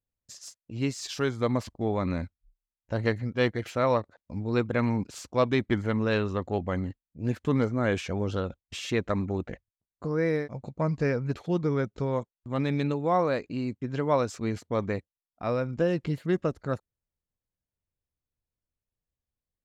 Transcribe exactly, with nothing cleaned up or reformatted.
є щось замасковане. Так як в деяких селах були прям склади під землею закопані. Ніхто не знає, що може ще там бути. Коли окупанти відходили, то вони мінували і підривали свої склади. Але в деяких випадках